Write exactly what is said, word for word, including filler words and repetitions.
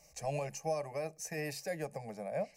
정월 초하루가 새해의 시작이었던 거잖아요.